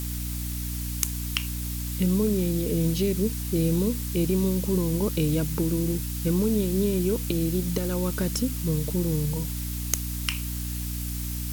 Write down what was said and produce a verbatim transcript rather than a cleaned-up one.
Emmunyeenye enjeru emu eri mu nkulungo eya bbululu. Emmunyeenye eyo eri ddala wakati mu nkulungo.